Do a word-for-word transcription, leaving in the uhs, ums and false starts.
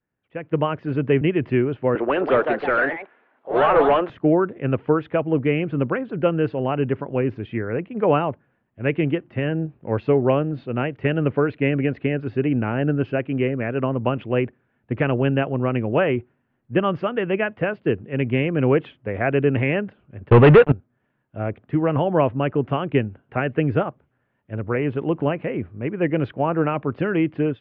checked the boxes that they've needed to as far as wins are concerned. A lot of runs scored in the first couple of games, and the Braves have done this a lot of different ways this year. They can go out and they can get ten or so runs a night, ten in the first game against Kansas City, nine in the second game, added on a bunch late to kind of win that one running away. Then on Sunday, they got tested in a game in which they had it in hand until they didn't. Uh, two-run homer off Michael Tonkin tied things up. And the Braves, it looked like, hey, maybe they're going to squander an opportunity to